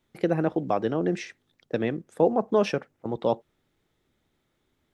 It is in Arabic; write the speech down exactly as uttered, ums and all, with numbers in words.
كده هناخد بعضنا ونمشي. تمام، فهم اتناشر، فمتوقع